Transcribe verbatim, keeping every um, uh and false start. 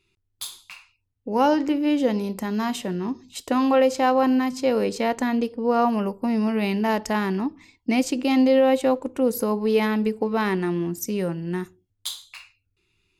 World Vision International kitongole kya bwannakyewa ekyatandikibwawo mu lukumi mu lwenda ataano n'ekigendererwa ky'okutuusa obuyambi ku baana mu nsi yonna.